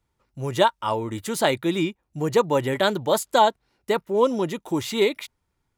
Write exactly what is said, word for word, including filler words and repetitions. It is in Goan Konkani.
म्हज्या आवडीच्यो सायकली म्हज्या बजेटांत बसतात तें पळोवन म्हजे खोशयेक